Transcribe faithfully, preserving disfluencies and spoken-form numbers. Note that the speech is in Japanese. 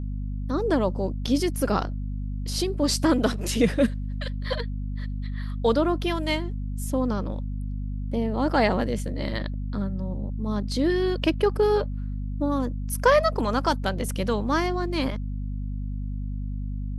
なんだろう、こう、技術が進歩したんだっていう驚きをね、そうなの。で、我が家はですね、あの、まあ、じゅう、結局、まあ、使えなくもなかったんですけど、前はね、